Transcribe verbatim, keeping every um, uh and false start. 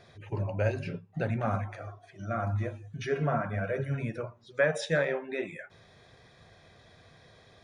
Furono Belgio, Danimarca, Finlandia, Germania, Regno Unito, Svezia e Ungheria.